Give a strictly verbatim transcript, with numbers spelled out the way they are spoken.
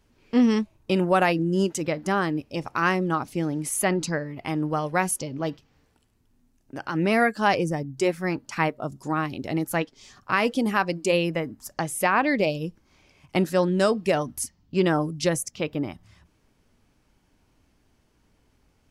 mm-hmm. in what I need to get done if I'm not feeling centered and well rested. Like, America is a different type of grind. And it's like, I can have a day that's a Saturday and feel no guilt, you know, just kicking it.